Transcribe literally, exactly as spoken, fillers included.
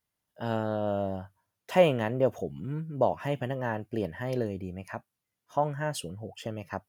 เอ่อ ถ้าอย่างงั้นเดี๋ยวผมบอกให้พนักงานเปลี่ยนให้เลยดีไหมครับ? ห้อง ห้าศูนย์หก ใช่ไหมครับ?